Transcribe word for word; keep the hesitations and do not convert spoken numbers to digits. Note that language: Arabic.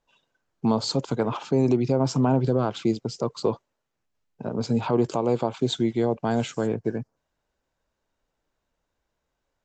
منصات، فكان حرفيا اللي بيتابع مثلا معانا بيتابع على الفيس بس، ده أقصاه. يعني مثلا يحاول يطلع لايف على الفيس ويجي يقعد معانا شوية كده.